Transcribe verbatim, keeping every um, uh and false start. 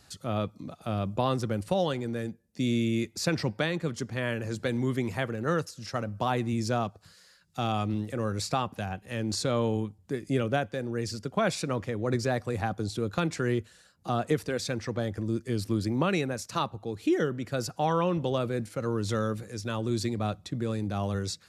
uh, uh, bonds have been falling, and then the Central Bank of Japan has been moving heaven and earth to try to buy these up um, in order to stop that. And so, the, you know, that then raises the question, okay, what exactly happens to a country uh, if their central bank is losing money? And that's topical here because our own beloved Federal Reserve is now losing about two billion dollars